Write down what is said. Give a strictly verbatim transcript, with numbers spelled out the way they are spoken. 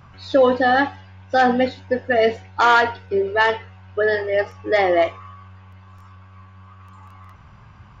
Shorter songs mention the phrase "arc" in Rand Wilderness lyrics.